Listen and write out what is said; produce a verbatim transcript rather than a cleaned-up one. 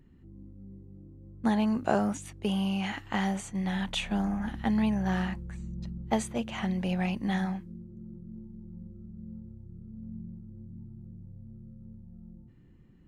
letting both be as natural and relaxed as they can be right now.